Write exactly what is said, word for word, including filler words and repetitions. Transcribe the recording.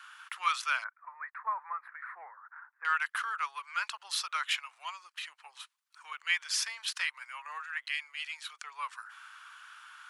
'Twas that, only twelve months before, there had occurred a lamentable seduction of one of the pupils who had made the same statement in order to gain meetings with their lover.